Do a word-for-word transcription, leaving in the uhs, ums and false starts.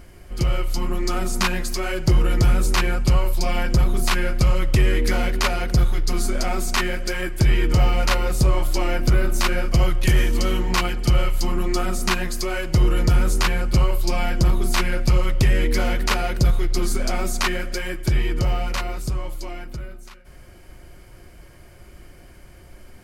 Твоя фура у нас next, твоей дуры нас нет. Оффлайт, нахуй свет, окей, как так? Нахуй тусы аскеты, три, два раз, оффлайт, ред свет. Окей, твою мать, твоя фура у нас next, твоей дуры нас нет. Оффлайт, нахуй свет, окей, как так? Нахуй тусы аскеты, три, два раз, оффлайт, ред свет.